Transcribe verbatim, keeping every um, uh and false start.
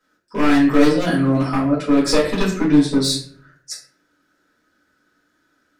Brian Grazer and Ron Howard were executive producers.